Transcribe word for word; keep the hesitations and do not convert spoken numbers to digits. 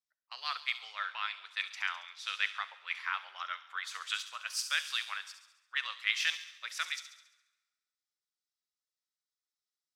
A lot of people are buying within town, so they probably have a lot of resources, but especially when it's relocation. Like somebody's